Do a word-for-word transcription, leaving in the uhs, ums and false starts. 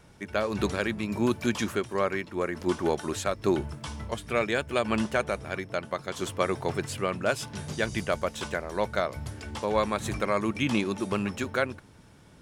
Berita untuk hari Minggu tujuh Februari dua ribu dua puluh satu. Australia telah mencatat hari tanpa kasus baru covid sembilan belas yang didapat secara lokal, bahwa masih terlalu dini untuk menunjukkan